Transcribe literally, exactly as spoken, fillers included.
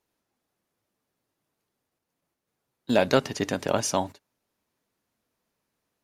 La dot était intéressante.